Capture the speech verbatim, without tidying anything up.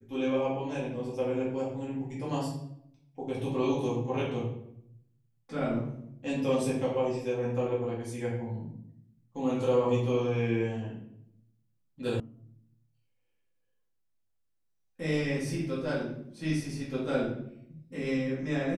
tú le vas a poner, entonces tal vez le puedas poner un poquito más, porque es tu producto, ¿correcto? Claro. Entonces, capaz y si te es rentable para que sigas con, con el trabajito de, de la... Eh, sí, total. Sí, sí, sí, total. Eh, mira, en